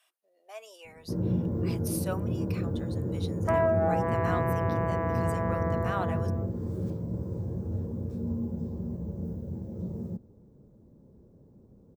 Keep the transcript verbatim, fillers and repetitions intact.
Many years, I had so many encounters and visions that I would write them out thinking that because I wrote them out, I was